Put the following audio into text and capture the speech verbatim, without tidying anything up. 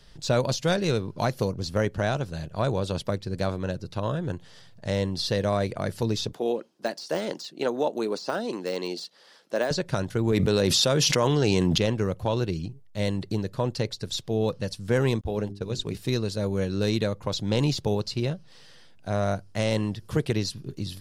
So Australia, I thought, was very proud of that. I was. I spoke to the government at the time and and said I, I fully support that stance. You know, what we were saying then is that as a country we believe so strongly in gender equality, and in the context of sport that's very important to us. We feel as though we're a leader across many sports here, uh, and cricket is is